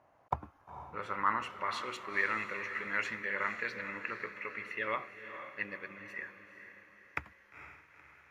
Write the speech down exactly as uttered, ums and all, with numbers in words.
Los hermanos Paso estuvieron entre los primeros integrantes del núcleo que propiciaba la independencia.